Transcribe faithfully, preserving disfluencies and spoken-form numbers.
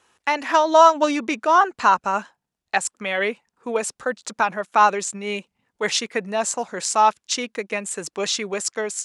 "And how long will you be gone, Papa?" asked Mary, who was perched upon her father's knee, where she could nestle her soft cheek against his bushy whiskers.